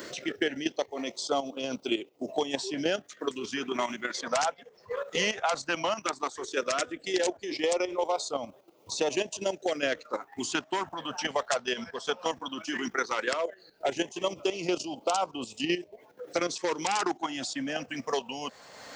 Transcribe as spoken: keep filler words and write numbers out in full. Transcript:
que permita a conexão entre o conhecimento produzido na universidade e as demandas da sociedade, que é o que gera inovação. Se a gente não conecta o setor produtivo acadêmico, o setor produtivo empresarial, a gente não tem resultados de transformar o conhecimento em produto.